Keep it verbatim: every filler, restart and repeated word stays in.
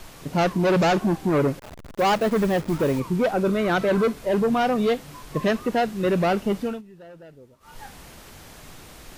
साथ मेरे बाल खींच नहीं हो रहे, तो आप ऐसे डिफेंस नहीं करेंगे, ठीक है। अगर मैं यहाँ पे एल्बो एल्बो मार रहा हूँ, ये डिफेंस के साथ मेरे बाल खींच रहे, मुझे ज्यादा दर्द होगा।